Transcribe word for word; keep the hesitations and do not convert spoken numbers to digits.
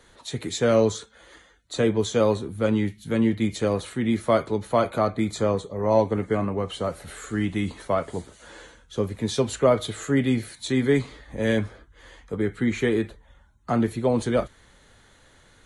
ticket sales, table sales, venue venue details, three D Fight Club, fight card details are all going to be on the website for three D Fight Club. So if you can subscribe to three D T V, um, it'll be appreciated. And if you go onto the